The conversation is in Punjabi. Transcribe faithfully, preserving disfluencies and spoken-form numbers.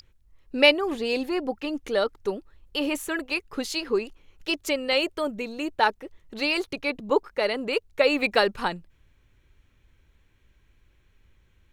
ਮੈਨੂੰ ਰੇਲਵੇ ਬੁਕਿੰਗ ਕਲਰਕ ਤੋਂ ਇਹ ਸੁਣ ਕੇ ਖੁਸ਼ੀ ਹੋਈ ਕੀ ਚੇਨੱਈ ਤੋਂ ਦਿੱਲੀ ਤੱਕ ਰੇਲ ਟਿਕਟ ਬੁੱਕ ਕਰਨ ਦੇ ਕਈ ਵਿਕਲਪ ਹਨ।